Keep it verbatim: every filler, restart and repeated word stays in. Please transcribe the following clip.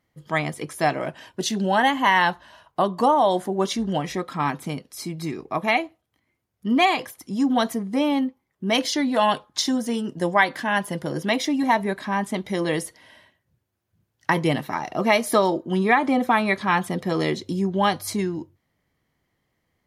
friends, et cetera. But you want to have a goal for what you want your content to do, okay? Next, you want to then make sure you're choosing the right content pillars. Make sure you have your content pillars identified, okay? So when you're identifying your content pillars, you want to